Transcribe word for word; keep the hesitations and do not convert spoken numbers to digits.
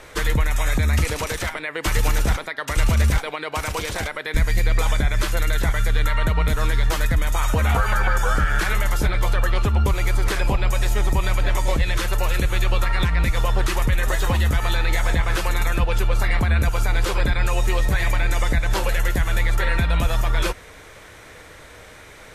Really wanna point it, then I hit it with a trap, and everybody wanna stop. It's like a running for the cop. They wonder why the boy you shut up, but they never hit the block without a person on the trap. Cause you never know what the niggas wanna come and pop without. ninety percent of go stereotypical niggas is pitiful, never dismissible, never difficult, inadmissible individuals. I can like a nigga, but put you up in a ritual. You're babbling and yabbing, yabbing, doing. I don't know what you was saying, but I never sounded stupid. I don't know if you was playing, but I know I got to prove it every time a nigga spit another motherfucker loop.